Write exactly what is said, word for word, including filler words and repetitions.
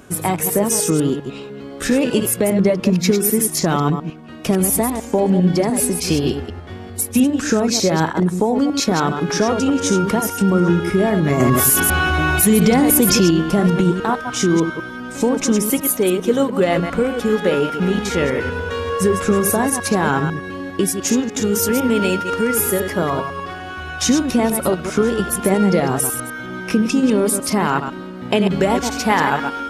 accessory, pre-expanded control system, concept forming density, steam pressure and forming champ according to customer requirements. The density can be up to four to sixty kilograms per cubic meter. The process time is two to three minutes per cycle. Two kinds of pre-expanders, continuous tap and batch tap.